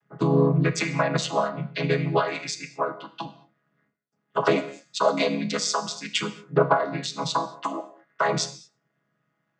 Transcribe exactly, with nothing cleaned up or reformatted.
to, let's say, minus one, and then y is equal to two. Okay? So again, we just substitute the values. No? So two times